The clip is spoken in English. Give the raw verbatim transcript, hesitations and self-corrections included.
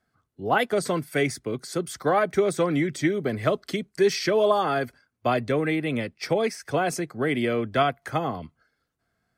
Like us on Facebook, subscribe to us on YouTube, and help keep this show alive by donating at choice classic radio dot com.